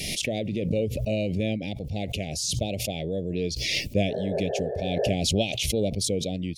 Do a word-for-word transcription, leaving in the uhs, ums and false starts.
Strive to get both of them, Apple Podcasts, Spotify, wherever it is that you get your podcasts. Watch full episodes on YouTube.